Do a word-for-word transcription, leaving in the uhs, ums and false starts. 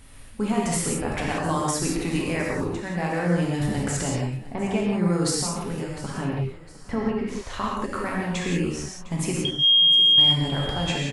We had to sleep after that long sweep through the air, but we turned out early enough next day, and again we rose softly up the height, till we could top the crowning trees and see the land at our pleasure.